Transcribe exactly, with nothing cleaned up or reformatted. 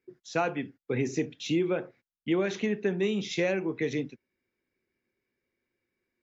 sabe, receptiva. E eu acho que ele também enxerga o que a gente